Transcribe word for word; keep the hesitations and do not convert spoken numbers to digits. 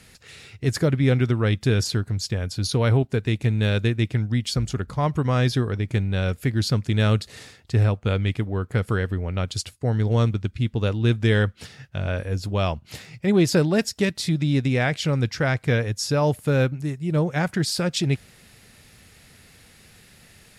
It's got to be under the right uh, circumstances. So I hope that they can uh, they, they can reach some sort of compromise, or, or they can uh, figure something out to help uh, make it work uh, for everyone, not just Formula One, but the people that live there uh, as well. Anyway, so let's get to the the action on the track uh, itself. Uh, you know, after such an